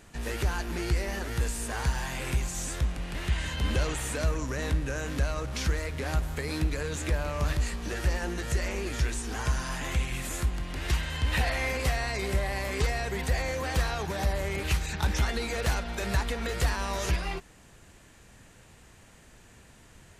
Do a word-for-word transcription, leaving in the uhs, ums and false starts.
They got me in the sights. No surrender, no trigger, fingers go. Living the dangerous life. Hey, hey, hey, every day when I wake, I'm trying to get up, they're knocking me down.